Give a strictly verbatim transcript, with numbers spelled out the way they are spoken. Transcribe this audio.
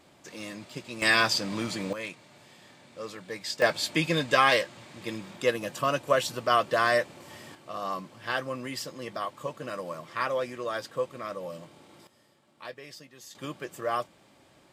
in kicking ass and losing weight. Those are big steps. Speaking of diet, I'm getting a ton of questions about diet. Um, had one recently about coconut oil. How do I utilize coconut oil? I basically just scoop it throughout